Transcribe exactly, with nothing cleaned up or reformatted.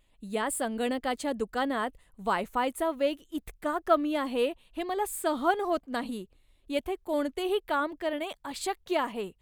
या संगणकाच्या दुकानात वाय फायचा वेग इतका कमी आहे हे मला सहन होत नाही. येथे कोणतेही काम करणे अशक्य आहे.